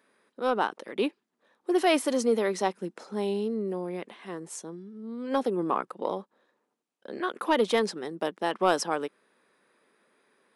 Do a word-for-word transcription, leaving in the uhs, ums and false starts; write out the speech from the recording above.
About thirty. With a face that is neither exactly plain nor yet handsome. Nothing remarkable. Not quite a gentleman, but that was hardly...